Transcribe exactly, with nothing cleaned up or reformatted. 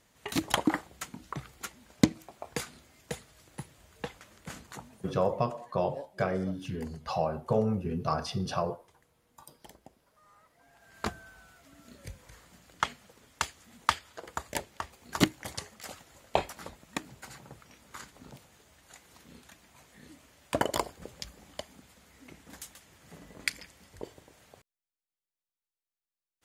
去咗北角繼園台公園打韆鞦。